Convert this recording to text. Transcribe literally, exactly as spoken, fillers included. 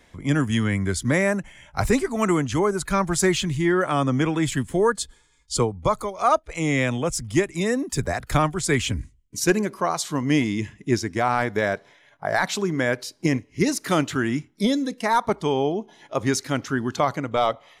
interviewing this man. I think you're going to enjoy this conversation here on the Middle East Report. So buckle up and let's get into that conversation. Sitting across from me is a guy that I actually met in his country, in the capital of his country. We're talking about